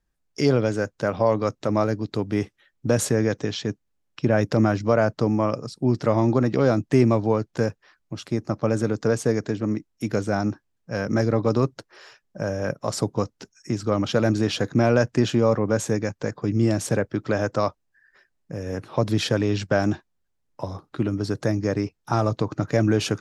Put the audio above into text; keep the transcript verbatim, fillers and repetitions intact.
élvezettel hallgattam a legutóbbi beszélgetését Király Tamás barátommal az Ultrahangon. Egy olyan téma volt most két nappal ezelőtt a beszélgetésben, ami igazán megragadott a szokott izgalmas elemzések mellett, és hogy arról beszélgettek, hogy milyen szerepük lehet a hadviselésben a különböző tengeri állatoknak, emlősöknek,